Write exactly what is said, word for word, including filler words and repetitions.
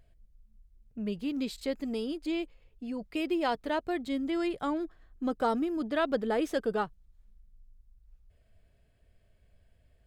मिगी निश्चत नेईं जे यूके दी यात्रा पर जंदे होई अऊं मकामी मुद्रा बदलाई सकगा।